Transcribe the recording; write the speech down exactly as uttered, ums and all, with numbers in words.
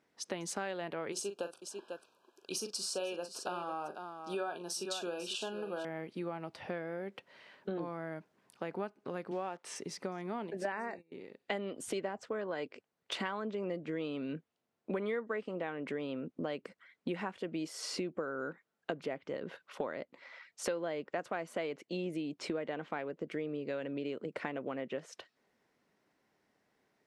staying silent, or is it that is it that is it to say that uh, you are in a situation where you are not heard, mm. or like what like what is going on? It's that really... and see, that's where like challenging the dream, when you're breaking down a dream, like you have to be super objective for it. So like that's why I say it's easy to identify with the dream ego and immediately kind of want to just